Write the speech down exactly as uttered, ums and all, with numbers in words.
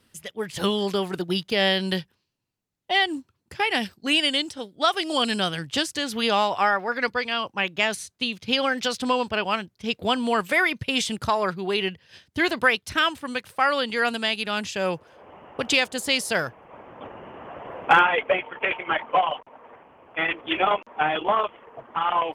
that were told over the weekend and kind of leaning into loving one another, just as we all are. We're going to bring out my guest, Steve Taylor, in just a moment, but I want to take one more very patient caller who waited through the break. Tom from McFarland, you're on the Maggie Dawn Show. What do you have to say, sir? Hi, thanks for taking my call. And, you know, I love how